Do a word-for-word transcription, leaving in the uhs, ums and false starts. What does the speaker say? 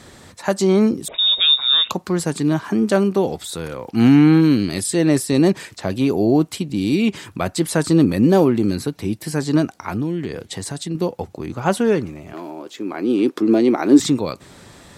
사진 커플 사진은 한 장도 없어요. 음, 에스엔에스에는 자기 오오티디 맛집 사진은 맨날 올리면서 데이트 사진은 안 올려요. 제 사진도 없고. 이거 하소연이네요. 지금 많이 불만이 많으신 것 같아요.